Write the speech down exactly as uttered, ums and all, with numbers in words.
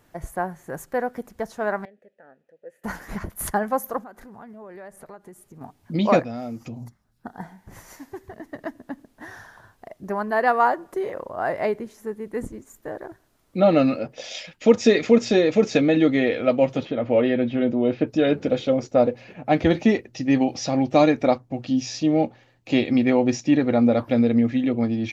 È sta- spero che ti piaccia veramente tanto questa ragazza. Al vostro matrimonio voglio essere la testimone. Mica Ora, tanto. devo andare avanti o hai hai deciso di desistere? No, no, no. Forse, forse, forse è meglio che la portacela fuori, hai ragione tu, effettivamente lasciamo stare. Anche perché ti devo salutare tra pochissimo, che mi devo vestire per andare a prendere mio figlio, come ti dicevo.